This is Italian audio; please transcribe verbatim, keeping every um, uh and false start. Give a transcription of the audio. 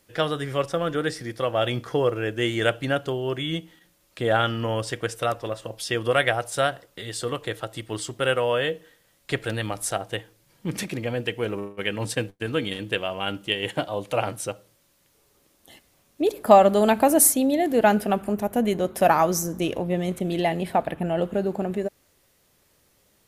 causa di forza maggiore si ritrova a rincorrere dei rapinatori che hanno sequestrato la sua pseudo ragazza, e solo che fa tipo il supereroe che prende mazzate. Tecnicamente è quello, perché non sentendo niente va avanti a, a oltranza. Mi ricordo una cosa simile durante una puntata di Doctor House di ovviamente mille anni fa perché non lo producono più da